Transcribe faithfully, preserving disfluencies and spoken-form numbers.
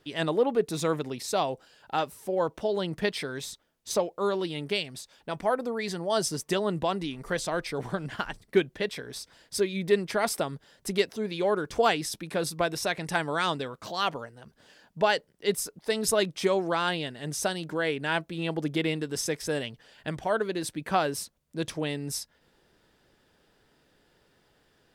and a little bit deservedly so, uh, for pulling pitchers so early in games. Now, part of the reason was is Dylan Bundy and Chris Archer were not good pitchers, so you didn't trust them to get through the order twice because by the second time around, they were clobbering them. But it's things like Joe Ryan and Sonny Gray not being able to get into the sixth inning, and part of it is because the Twins